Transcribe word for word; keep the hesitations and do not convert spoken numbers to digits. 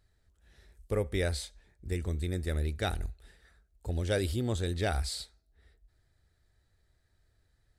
propias del continente americano. Como ya dijimos, el jazz